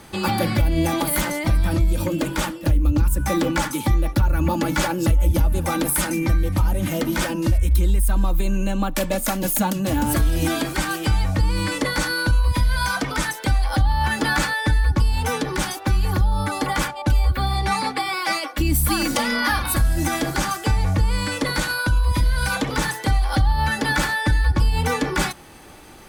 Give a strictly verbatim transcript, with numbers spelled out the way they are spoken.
Akagan na masasay kaniyahon may katay mga sagkalumagi hinakara mamayan ay ayawe banasan na may paring heriyan na ikilis sa mavin na matabesan na sana